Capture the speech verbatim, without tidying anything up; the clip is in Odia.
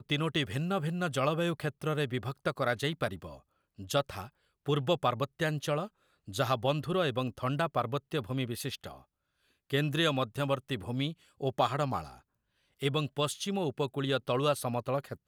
ତିନୋଟି ଭିନ୍ନ ଭିନ୍ନ ଜଳବାୟୁ କ୍ଷେତ୍ରରେ ବିଭକ୍ତ କରାଯାଇପାରିବ, ଯଥା, ପୂର୍ବ ପାର୍ବତ୍ୟାଞ୍ଚଳ, ଯାହା ବନ୍ଧୁର ଏବଂ ଥଣ୍ଡା ପାର୍ବତ୍ୟ ଭୂମି ବିଶିଷ୍ଟ, କେନ୍ଦ୍ରୀୟ ମଧ୍ୟବର୍ତ୍ତୀ ଭୂମି ଓ ପାହାଡ଼ମାଳା, ଏବଂ ପଶ୍ଚିମ ଉପକୂଳୀୟ ତଳୁଆ ସମତଳ କ୍ଷେତ୍ର ।